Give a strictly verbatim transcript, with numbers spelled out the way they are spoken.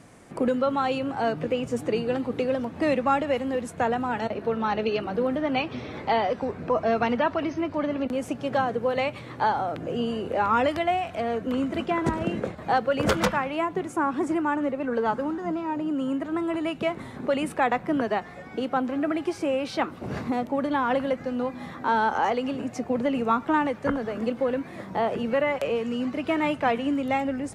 കുടുംബമായും പ്രത്യേകിച്ച് സ്ത്രീകളും കുട്ടികളും ഒക്കെ ഒരുപാട് വരുന്ന ഒരു സ്ഥലമാണ് ഇപ്പോൾ മാനവീയം. അതുകൊണ്ട് തന്നെ വനിതാ പോലീസിനെ കൂടുതൽ വിന്യസിക്കുക, അതുപോലെ ഈ ആളുകളെ നിയന്ത്രിക്കാനായി പോലീസിന് കഴിയാത്തൊരു സാഹചര്യമാണ് നിലവിലുള്ളത്. അതുകൊണ്ട് തന്നെയാണ് ഈ നിയന്ത്രണങ്ങളിലേക്ക് പോലീസ് കടക്കുന്നത്. ഈ പന്ത്രണ്ട് മണിക്ക് ശേഷം കൂടുതൽ ആളുകൾ എത്തുന്നു, അല്ലെങ്കിൽ കൂടുതൽ യുവാക്കളാണ് എത്തുന്നത് എങ്കിൽ പോലും ഇവരെ നിയന്ത്രിക്കാനായി കഴിയുന്നില്ല എന്നുള്ളൊരു